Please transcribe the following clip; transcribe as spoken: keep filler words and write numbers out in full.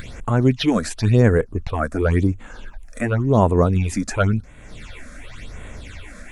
"I rejoice to hear it," replied the lady, in a rather uneasy tone.